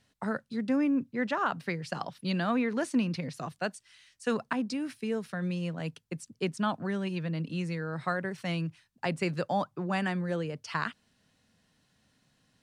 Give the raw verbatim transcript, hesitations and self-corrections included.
are you're doing your job for yourself, you know? You're listening to yourself. That's so I do feel for me like it's it's not really even an easier or harder thing. I'd say the when I'm really attacked